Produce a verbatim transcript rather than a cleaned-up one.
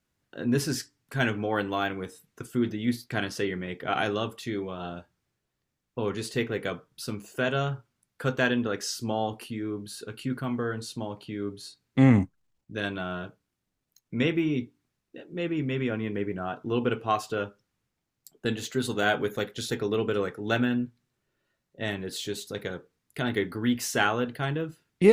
and this is kind of more in line with the food that you kind of say you make. I, I love to, uh, oh, just take like a some feta, cut that into like small cubes, a cucumber in small cubes, Mm. then uh, maybe, maybe, maybe onion, maybe not, a little bit of pasta, then just drizzle that with like just like a little bit of like lemon, and it's just like a kind of like a Greek salad kind of. Yeah,